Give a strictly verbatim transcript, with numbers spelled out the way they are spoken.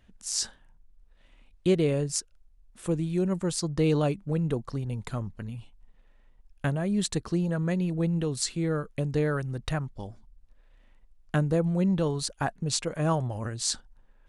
It is for the Universal Daylight Window Cleaning Company, and I used to clean a many windows here and there in the temple. And them windows at Mister Elmore's